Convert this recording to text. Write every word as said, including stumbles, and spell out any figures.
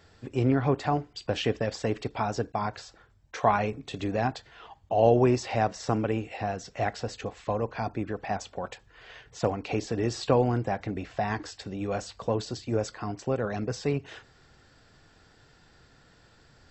in your hotel, especially if they have safe deposit box, try to do that. Always have somebody has access to a photocopy of your passport. So in case it is stolen, that can be faxed to the U S closest U S consulate or embassy.